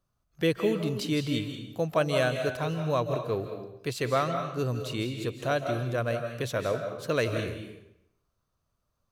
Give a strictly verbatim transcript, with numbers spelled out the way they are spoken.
बेखौ दिन्थियो दि कम्पानिया गोथां मुवाफोरखौ बेसेबां गोहोमथियै जोबथा दिहुनजानाय बेसादाव सोलायहोयो।